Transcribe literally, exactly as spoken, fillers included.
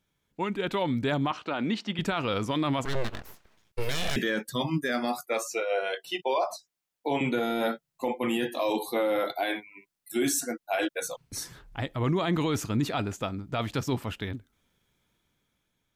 Und der Tom, der macht da nicht die Gitarre, sondern was anderes. Der Tom, der macht das äh, Keyboard und äh, komponiert auch äh, einen größeren Teil der Songs. Aber nur einen größeren, nicht alles dann. Darf ich das so verstehen?